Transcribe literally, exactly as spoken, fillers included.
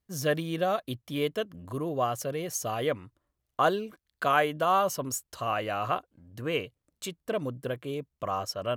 ज़रीरा इत्येतत् गुरुवासरे सायम् अल् काय्दासंस्थायाः द्वे चित्रमुद्रके प्रासरन्।